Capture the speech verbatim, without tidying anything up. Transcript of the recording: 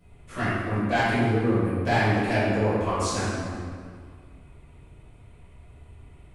Frank went back into the room and banged the cabin door upon Snap.